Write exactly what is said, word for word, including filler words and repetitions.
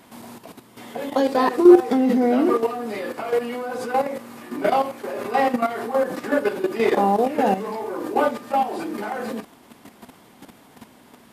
Like that one? Mm-hmm. Number one in the entire U S A? No, at Landmark, we're driven to deal. All right. Over one thousand cars.